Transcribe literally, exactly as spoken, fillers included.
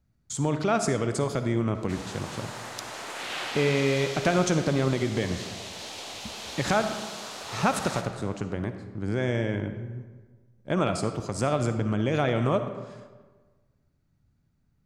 שמאל קלאסי, אבל לצורך הדיון הפוליטי של עכשיו. הטענות של נתניהו נגד בנט. אחד, הבטחת הבחירות של בנט, וזה אין מה לעשות, הוא חזר על זה במלא רעיונות,